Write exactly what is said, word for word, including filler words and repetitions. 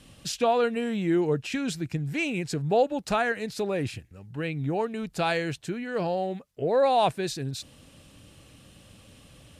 Installer near you, or choose the convenience of mobile tire installation. They'll bring your new tires to your home or office and install